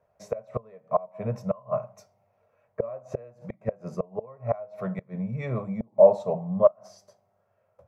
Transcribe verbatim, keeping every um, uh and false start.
that's really an option. It's not. God says, because as the Lord has forgiven you, you also must